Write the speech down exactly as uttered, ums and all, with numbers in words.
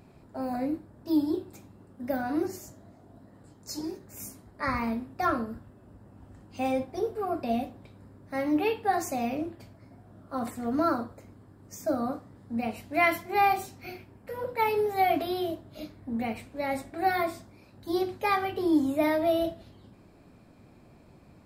on teeth, gums, cheeks and tongue, helping protect one hundred percent of your mouth. So, brush, brush, brush two times a day. Brush, brush, brush. Keep cavities away.